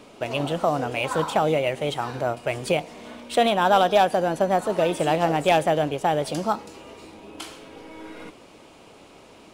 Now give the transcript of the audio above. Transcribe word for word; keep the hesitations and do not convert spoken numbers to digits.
稳定之后呢，每一次跳跃也是非常的稳健，顺利拿到了第二赛段参赛资格。一起来看看第二赛段比赛的情况。